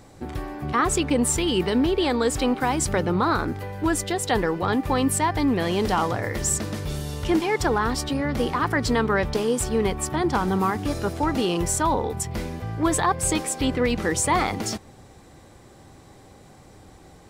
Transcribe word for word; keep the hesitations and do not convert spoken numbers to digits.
As you can see, the median listing price for the month was just under one point seven million dollars. Compared to last year, the average number of days units spent on the market before being sold was up sixty-three percent.